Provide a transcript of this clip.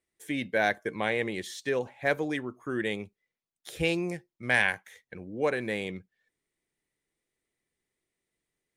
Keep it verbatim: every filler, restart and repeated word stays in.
feedback that Miami is still heavily recruiting King Mack, and what a name.